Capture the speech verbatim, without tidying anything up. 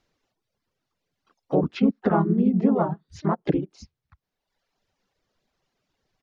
Очень странные дела смотреть.